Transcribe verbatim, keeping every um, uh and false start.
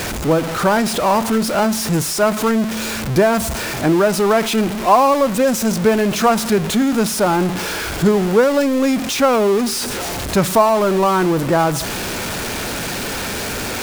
What Christ offers us, his suffering, death, and resurrection, all of this has been entrusted to the Son who willingly chose to fall in line with God's.